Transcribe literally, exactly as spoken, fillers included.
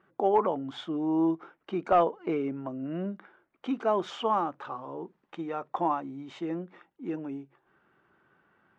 古龙寺去到厦门，去到汕头去遐看医生，因为